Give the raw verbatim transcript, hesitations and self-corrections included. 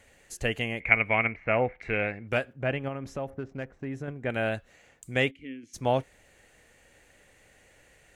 taking it kind of on himself to bet betting on himself this next season, gonna make his small